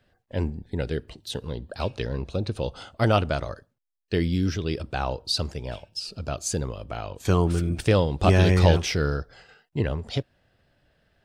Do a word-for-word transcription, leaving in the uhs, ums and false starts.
and you know they're certainly out there and plentiful, are not about art. They're usually about something else, about cinema, about film and film, popular yeah, yeah. culture, you know, hip